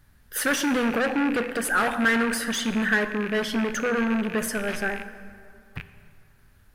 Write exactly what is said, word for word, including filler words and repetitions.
Zwischen den Gruppen gibt es auch Meinungsverschiedenheiten, welche Methode nun die bessere sei.